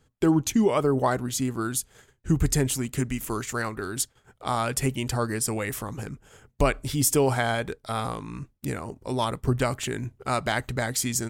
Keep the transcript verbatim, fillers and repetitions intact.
there were two other wide receivers who potentially could be first rounders, uh, taking targets away from him. But he still had, um, you know, a lot of production uh, back-to-back seasons